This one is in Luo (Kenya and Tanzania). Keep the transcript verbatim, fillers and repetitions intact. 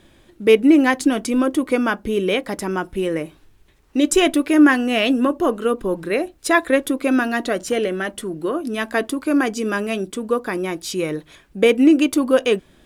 Bed ni ng'atno timo tuke mapile kata mapile. Nitie tuke mang'eny mopogre opogre, chakre tuke ma ng'ato achiel ema tugo nyaka tuke ma ji mang'eny tugo kanyachiel. Bed ni gitugo e